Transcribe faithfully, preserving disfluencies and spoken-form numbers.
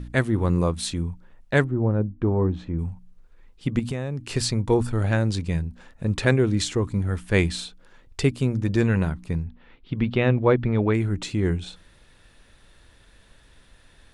Everyone loves you. Everyone adores you." He began kissing both her hands again and tenderly stroking her face. Taking the dinner napkin, he began wiping away her tears.